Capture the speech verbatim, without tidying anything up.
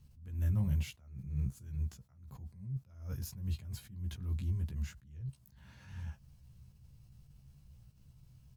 Benennung entstanden sind, angucken. Da ist nämlich ganz viel Mythologie mit im Spiel.